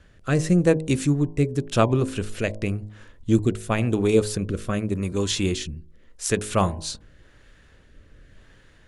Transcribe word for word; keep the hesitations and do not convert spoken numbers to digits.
I think that if you would take the trouble of reflecting, you could find a way of simplifying the negotiation, said Franz.